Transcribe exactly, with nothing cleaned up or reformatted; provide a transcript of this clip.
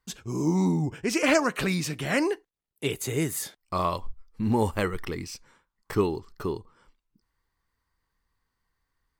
Ooh, is it Heracles again? It is. Oh, more Heracles. Cool, cool.